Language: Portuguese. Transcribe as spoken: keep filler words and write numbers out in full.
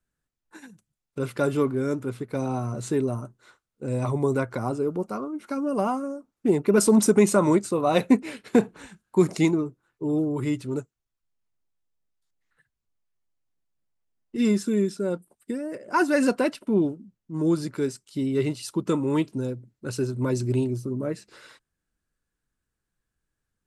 Pra ficar jogando, pra ficar, sei lá, é, arrumando a casa. Eu botava e ficava lá, enfim, porque vai só não precisa pensar muito, só vai curtindo o ritmo, né? Isso, isso, é. Porque às vezes até, tipo, músicas que a gente escuta muito, né? Essas mais gringas e tudo mais.